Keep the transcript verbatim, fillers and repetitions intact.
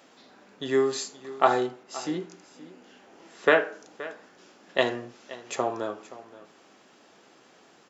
Used I C, Fab and Chomel.